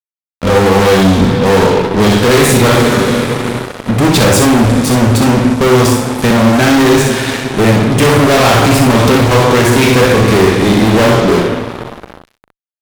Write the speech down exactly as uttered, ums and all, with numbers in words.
o, el, o, o el tres igual, muchas, son, son, son juegos fenomenales. Eh, yo jugaba hartísimo Tony Hawk Pro Skater porque igual